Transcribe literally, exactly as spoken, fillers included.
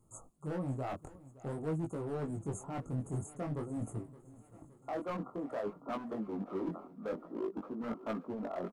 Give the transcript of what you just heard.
growing up, or was it a role you just happened to stumble into? I don't think I stumbled into it, but it is not something I